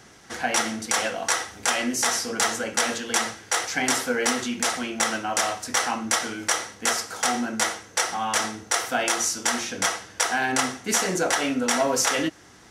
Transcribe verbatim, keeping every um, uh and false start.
came in together. Okay, and this is sort of as they gradually transfer energy between one another to come to this common um, phase solution. And this ends up being the lowest energy.